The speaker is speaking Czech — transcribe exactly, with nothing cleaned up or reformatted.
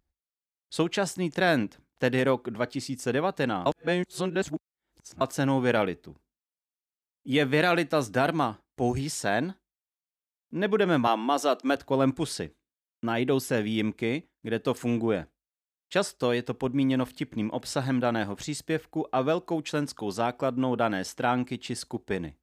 Současný trend, tedy rok dva tisíce devatenáct, na cenou viralitu. Je viralita zdarma pouhý sen? Nebudeme vám mazat med kolem pusy. Najdou se výjimky, kde to funguje. Často je to podmíněno vtipným obsahem daného příspěvku a velkou členskou základnou dané stránky či skupiny.